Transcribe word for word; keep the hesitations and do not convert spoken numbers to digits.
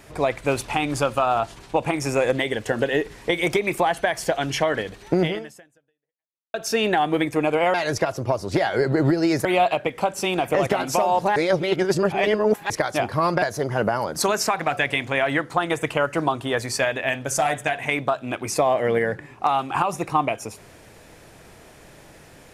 like those pangs of, uh, well, pangs is a negative term, but it, it, it gave me flashbacks to Uncharted mm-hmm. in the sense of cutscene. Now I'm moving through another area. And it's got some puzzles. Yeah, it, it really is. Area, epic cutscene. I feel it's like I'm involved. It's got some yeah. combat, same kind of balance. So let's talk about that gameplay. Uh, you're playing as the character Monkey, as you said, and besides that hey button that we saw earlier, um, how's the combat system?